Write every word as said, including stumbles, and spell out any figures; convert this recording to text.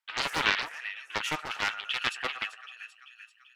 Los ojos dan muchas respuestas.